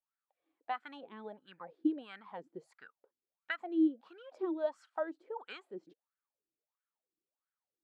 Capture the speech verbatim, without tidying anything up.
Bethany Allen Ibrahimian has the scoop. Bethany, can you tell us first, who is this